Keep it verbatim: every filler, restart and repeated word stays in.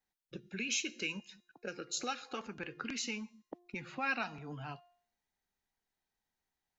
De polysje tinkt dat it slachtoffer by de krusing gjin foarrang jûn hat.